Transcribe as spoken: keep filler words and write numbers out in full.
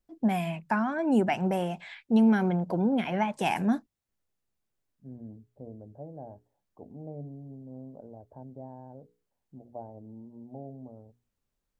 mà có nhiều bạn bè, nhưng mà mình cũng ngại va chạm á. Ừ, thì mình thấy là cũng nên gọi là tham gia một vài môn mà